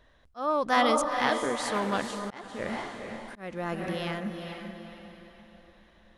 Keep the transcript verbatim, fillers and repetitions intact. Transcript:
"Oh, that is ever so much better," cried Raggedy Ann.